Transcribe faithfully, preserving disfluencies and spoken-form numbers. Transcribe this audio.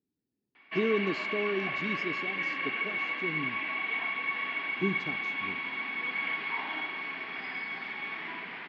Here in the story, Jesus asked the question, who touched me?